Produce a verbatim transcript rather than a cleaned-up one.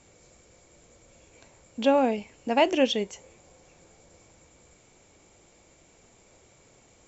джой давай дружить